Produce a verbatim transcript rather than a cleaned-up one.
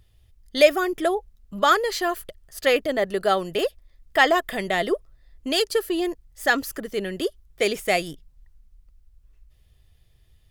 లెవాంట్లో, బాణషాఫ్ట్ స్ట్రెయిటెనర్లుగా ఉండే కళాఖండాలు నేచుఫియన్ సంస్కృతి నుండి తెలిశాయి.